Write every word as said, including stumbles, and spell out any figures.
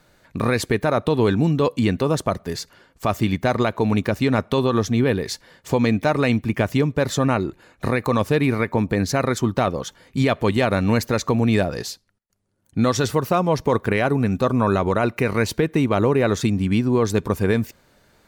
Respetar a todo el mundo y en todas partes, facilitar la comunicación a todos los niveles, fomentar la implicación personal, reconocer y recompensar resultados y apoyar a nuestras comunidades. Nos esforzamos por crear un entorno laboral que respete y valore a los individuos de procedencia